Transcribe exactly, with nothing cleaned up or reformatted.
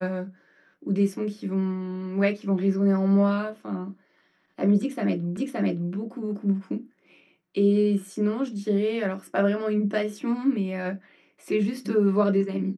ou des sons qui vont ouais, qui vont résonner en moi. Enfin, la musique, ça m'aide dit que ça m'aide beaucoup, beaucoup, beaucoup. Et sinon, je dirais, alors c'est pas vraiment une passion, mais heu, c'est juste, heu, voir des amis.